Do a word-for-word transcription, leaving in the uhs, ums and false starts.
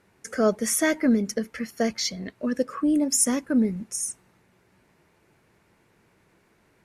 It is called the Sacrament of Perfection or the Queen of Sacraments.